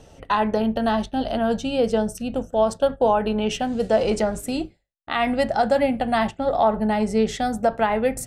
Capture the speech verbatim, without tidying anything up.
at the International Energy Agency to foster coordination with the agency and with other international organizations, the private